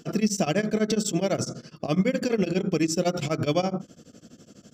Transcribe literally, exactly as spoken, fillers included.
रात्री साडे अकराच्या सुमारास आंबेडकर नगर परिसरात हा गवा